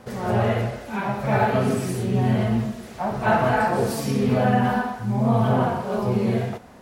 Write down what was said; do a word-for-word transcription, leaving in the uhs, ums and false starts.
ale aká je synem, a taká posílená mohla Tobě